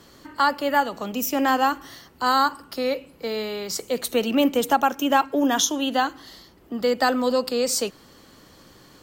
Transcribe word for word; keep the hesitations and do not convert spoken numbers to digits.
ha quedado condicionada a que eh, experimente esta partida una subida de tal modo que se